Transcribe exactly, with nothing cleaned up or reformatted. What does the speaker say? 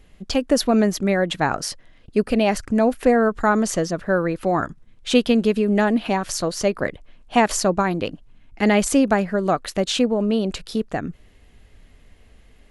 Take this woman's marriage vows. You can ask no fairer promises of her reform. She can give you none half so sacred, half so binding, and I see by her looks that she will mean to keep them.